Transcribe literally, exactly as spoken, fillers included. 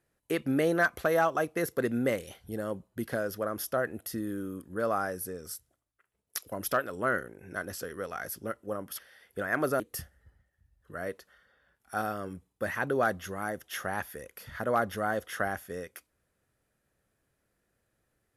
It may not play out like this, but it may, you know, because what I'm starting to realize is, or I'm starting to learn, not necessarily realize, learn what I'm, you know, Amazon, right? Um, but how do I drive traffic? How do I drive traffic